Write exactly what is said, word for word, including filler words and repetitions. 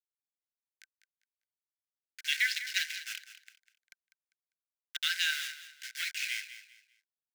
Here's the catch with that. I have white shaving.